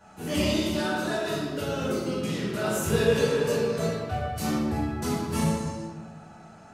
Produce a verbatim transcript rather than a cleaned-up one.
Venha alimentando de prazer.